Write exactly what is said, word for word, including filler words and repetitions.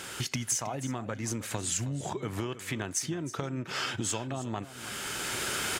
nicht die Zahl, die man bei diesem Versuch wird finanzieren können, sondern man